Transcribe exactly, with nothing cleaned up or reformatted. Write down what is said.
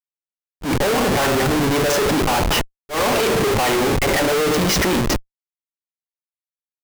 The old Nanyang University Arch, along it by Road and Admiralty Street.